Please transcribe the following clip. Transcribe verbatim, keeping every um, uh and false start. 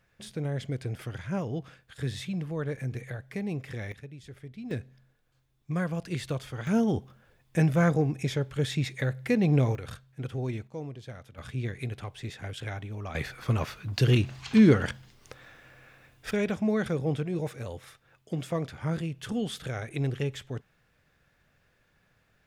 kunstenaars met een verhaal gezien worden en de erkenning krijgen die ze verdienen. Maar wat is dat verhaal? En waarom is er precies erkenning nodig? En dat hoor je komende zaterdag hier in het Hapsishuis Radio Live vanaf drie uur. Vrijdagmorgen rond een uur of elf ontvangt Harry Troelstra in een reeks sport